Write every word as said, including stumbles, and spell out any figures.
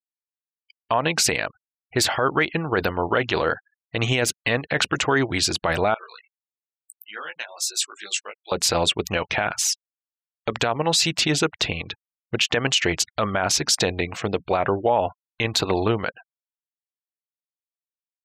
On exam, his heart rate and rhythm are regular, and he has end expiratory wheezes bilaterally. Urinalysis reveals red blood cells with no casts. Abdominal C T is obtained, which demonstrates a mass extending from the bladder wall into the lumen.